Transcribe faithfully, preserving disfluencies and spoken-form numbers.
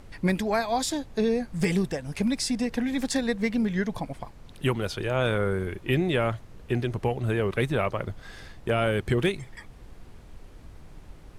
Men du er også øh, veluddannet. Kan man ikke sige det? Kan du lige fortælle lidt, hvilket miljø du kommer fra? Jo, men altså, jeg, øh, inden jeg endte ind på Borgen, havde jeg jo et rigtigt arbejde. Jeg er P H D.